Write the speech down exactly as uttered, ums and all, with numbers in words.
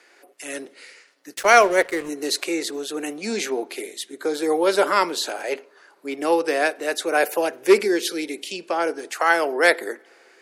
And the trial record in this case was an unusual case because there was a homicide. We know that. That's what I fought vigorously to keep out of the trial record.